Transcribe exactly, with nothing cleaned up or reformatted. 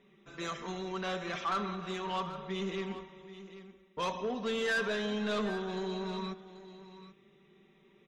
يسبحون بحمد ربهم وقضي بينهم